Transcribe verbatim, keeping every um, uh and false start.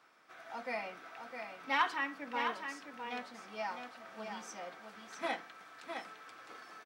Okay, okay. Now time for violence. Now time for violence. Now time, yeah, now time, what yeah. he said. What he said.